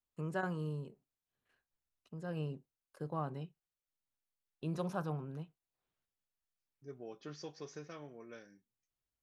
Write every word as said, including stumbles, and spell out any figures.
굉장히, 굉장히 그거 하네. 인정사정 없네. 근데 뭐 어쩔 수 없어. 세상은 원래